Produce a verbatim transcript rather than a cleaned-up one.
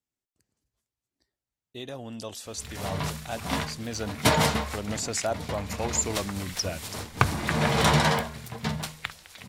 Era un dels festivals àtics més antics, però no se sap quan fou solemnitzat.